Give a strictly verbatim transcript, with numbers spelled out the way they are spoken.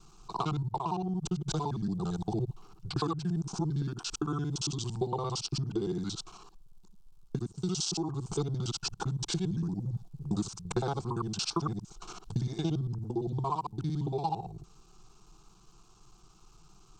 I'm bound to tell you, Nigel, judging from the experiences of the last two days, if this sort of thing is to continue with gathering strength, the end will not be long.